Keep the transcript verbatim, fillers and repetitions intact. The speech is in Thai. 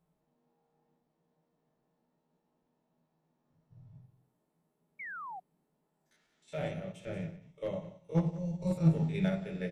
ใช่ครับใช่ก็ก็ก็สนุกดีนะเป็นอะไร